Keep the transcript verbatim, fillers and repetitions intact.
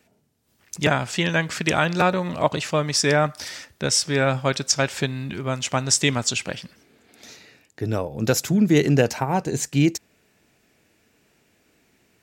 Ja, vielen Dank für die Einladung. Auch ich freue mich sehr, dass wir heute Zeit finden, über ein spannendes Thema zu sprechen. Genau, und das tun wir in der Tat. Es geht